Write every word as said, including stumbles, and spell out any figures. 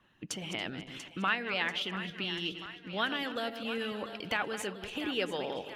to him, my reaction would be, one, I love you. That was a pitiable